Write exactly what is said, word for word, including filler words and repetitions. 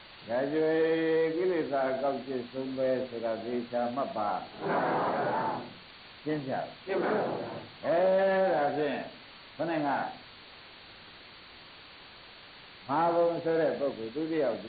ရာဇဝေကိလေသာအကောက်ကျဆုံးပဲဆိုတာသေချာမှတ်ပါရှင်းကြရှင်းပါအဲဒါဖြင့်ခဏကမဟာဘုံဆိုတဲ့ပုဂ္ဂိုလ်သူတယောက်